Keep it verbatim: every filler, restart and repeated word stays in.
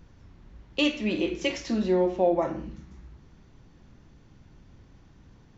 eight three eight six two zero four one